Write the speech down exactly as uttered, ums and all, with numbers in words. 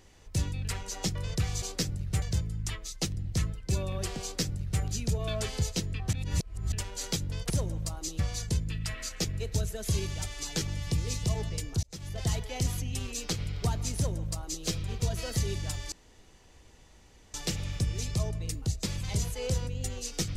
It was the seed of my life. It opened my eyes that I can see what is over me. It was the seed of my life. It opened my eyes and saved me.